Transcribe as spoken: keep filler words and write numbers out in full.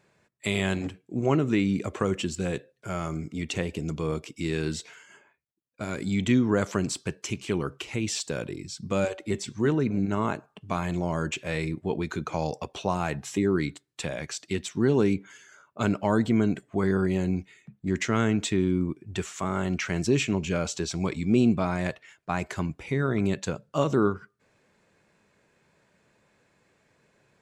And one of the approaches that um, you take in the book is uh, you do reference particular case studies, but it's really not, by and large, a what we could call applied theory text. It's really an argument wherein you're trying to define transitional justice and what you mean by it by comparing it to other